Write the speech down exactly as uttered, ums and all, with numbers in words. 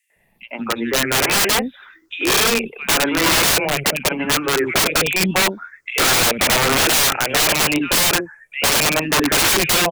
en condiciones normales, y para el medio año están terminando el cuarto equipo eh, para volver a, a normalizar nuevamente el servicio,